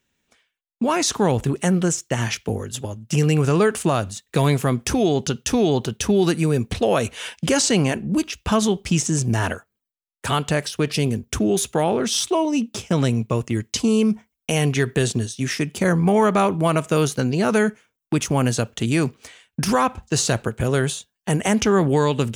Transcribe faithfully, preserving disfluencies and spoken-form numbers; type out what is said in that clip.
Why scroll through endless dashboards while dealing with alert floods, going from tool to tool to tool that you employ, guessing at which puzzle pieces matter? Context switching and tool sprawl are slowly killing both your team and your business. You should care more about one of those than the other. Which one is up to you? Drop the separate pillars and enter a world of